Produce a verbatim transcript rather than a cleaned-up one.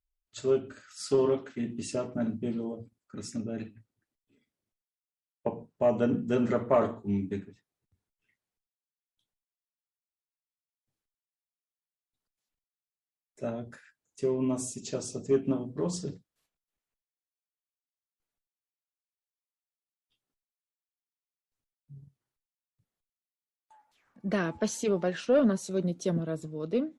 человек сорок или пятьдесят, наверное, бегало в Краснодаре. По, по дендропарку мы бегали. Так, где у нас сейчас ответ на вопросы? Да, спасибо большое. У нас сегодня тема разводы.